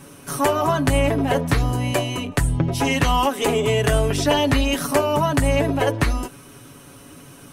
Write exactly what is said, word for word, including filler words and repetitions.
خانه متوی چراغ روشنی خانه متوی